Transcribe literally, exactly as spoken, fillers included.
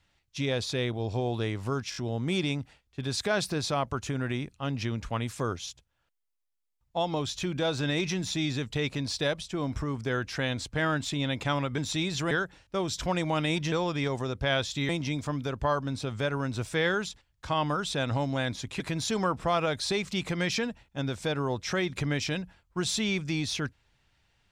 G S A will hold a virtual meeting to discuss this opportunity on June twenty-first. Almost two dozen agencies have taken steps to improve their transparency and accountability. Those twenty-one agencies over the past year, ranging from the Departments of Veterans Affairs, Commerce and Homeland Security, Consumer Product Safety Commission, and the Federal Trade Commission received these certificates.